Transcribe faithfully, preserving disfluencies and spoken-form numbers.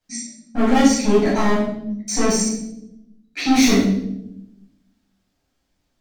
arrested on suspicion